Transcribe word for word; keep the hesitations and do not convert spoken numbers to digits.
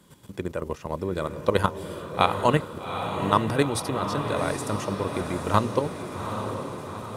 তিনি তার ঘোষণার মাধ্যমে জানান। তবে হ্যাঁ, অনেক নামধারী মুসলিম আছেন যারা ইসলাম সম্পর্কে বিভ্রান্ত,